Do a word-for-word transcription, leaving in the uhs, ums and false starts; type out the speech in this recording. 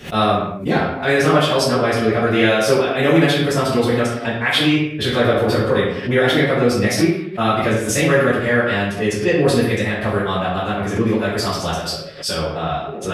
Um, yeah, I mean, there's not much else note-wise to really cover. The, uh, so I know we mentioned Chris Thompson dual swing notes. I'm actually, I should clarify before we start recording, we are actually going to cover those next week uh, because it's the same right-to-right pair and it's a bit more significant to cover it on that, on that one because it will be that Chris Thompson's last episode. So, uh, so